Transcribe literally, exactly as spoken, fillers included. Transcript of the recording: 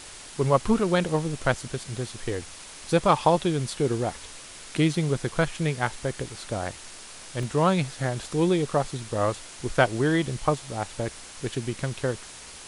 When Wapooda went over the precipice and disappeared, Zeppa halted and stood erect, gazing with a questioning aspect at the sky, and drawing his hand slowly across his brows with that wearied and puzzled aspect which had become characteristic.